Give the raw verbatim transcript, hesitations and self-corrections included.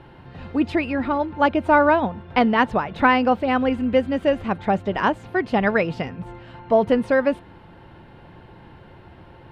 We treat your home like it's our own, and that's why Triangle families and businesses have trusted us for generations. Bolton Service